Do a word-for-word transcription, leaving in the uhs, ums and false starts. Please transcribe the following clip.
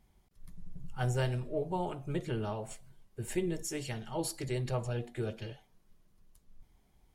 An seinem Ober- und Mittellauf befindet sich ein ausgedehnter Waldgürtel.